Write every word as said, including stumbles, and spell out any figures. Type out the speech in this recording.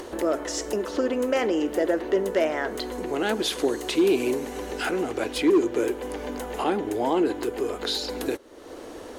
books, including many that have been banned. When I was fourteen, I don't know about you, but I wanted the books. That